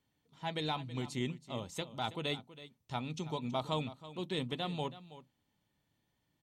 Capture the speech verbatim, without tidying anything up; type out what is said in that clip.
hai mươi lăm mười chín ở séc ba quyết định, thắng Trung Quốc ba không, đội tuyển Việt Nam một.